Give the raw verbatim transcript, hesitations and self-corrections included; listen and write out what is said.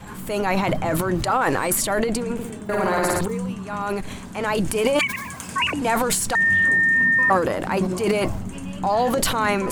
thing I had ever done. I started doing theater when I was really young, and I did it, never stopped. I did it all the time